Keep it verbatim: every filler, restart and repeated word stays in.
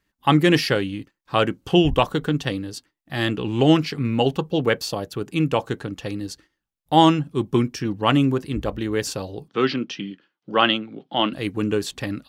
I'm going to show you how to pull Docker containers and launch multiple websites within Docker containers on Ubuntu running within W S L version two running on a Windows ten